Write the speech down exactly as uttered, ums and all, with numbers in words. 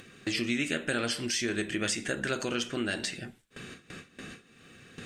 jurídica per a l'assumpció de privacitat de la correspondència.